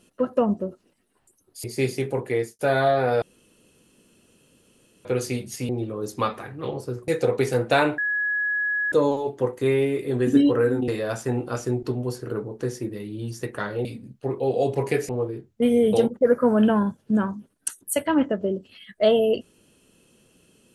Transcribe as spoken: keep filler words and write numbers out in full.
Pues tonto. Sí, sí, sí, porque está, pero sí, sí, ni lo desmatan, ¿no? O sea, es que tropiezan tanto, ¿por qué en vez de correr Sí, le hacen, hacen tumbos y rebotes y de ahí se caen? Y por- o, o por qué es como de, sí, yo me oh, quedo como, no, no, sácame esta peli. Eh,